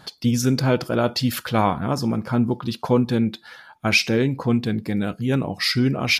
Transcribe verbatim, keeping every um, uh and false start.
die sind halt relativ klar. Ja? Also man kann wirklich Content erstellen, Content generieren, auch schön erstellen.